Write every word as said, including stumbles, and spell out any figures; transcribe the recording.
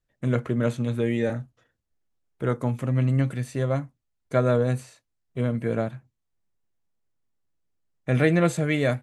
en los primeros años de vida, pero conforme el niño crecía, cada vez iba a empeorar. El rey no lo sabía,